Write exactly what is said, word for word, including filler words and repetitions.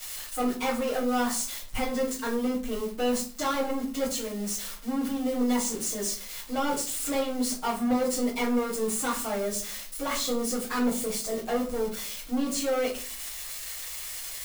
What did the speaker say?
From every arras, pendant and looping, burst diamond glitterings, ruby luminescences, lanced flames of molten emeralds and sapphires, flashings of amethyst and opal, meteoric